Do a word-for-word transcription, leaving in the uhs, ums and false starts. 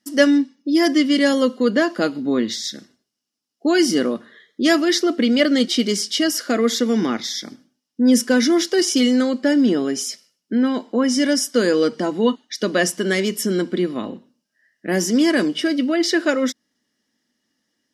Звездам я доверяла куда как больше. К озеру я вышла примерно через час хорошего марша. Не скажу, что сильно утомилась, но озеро стоило того, чтобы остановиться на привал. Размером чуть больше хорошего